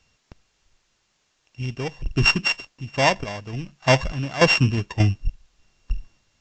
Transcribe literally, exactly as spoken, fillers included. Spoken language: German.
Jedoch besitzt die Farbladung auch eine Außenwirkung.